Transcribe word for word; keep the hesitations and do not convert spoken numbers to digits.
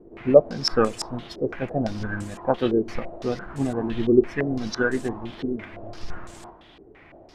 L'open source sta scatenando nel mercato del software una delle rivoluzioni maggiori degli ultimi anni.